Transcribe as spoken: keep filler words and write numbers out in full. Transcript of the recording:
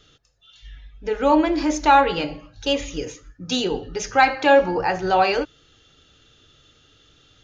The Roman historian Cassius Dio described Turbo as loyal,